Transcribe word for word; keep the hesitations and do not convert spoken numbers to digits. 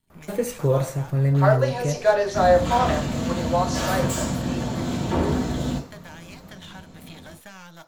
L'estate scorsa con le mie Hardly has he amiche. got his eye upon him when he walks by with him.